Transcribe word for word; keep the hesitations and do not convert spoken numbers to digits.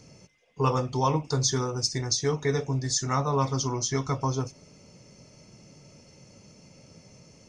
L'eventual obtenció de destinació queda condicionada a la resolució que posa fi.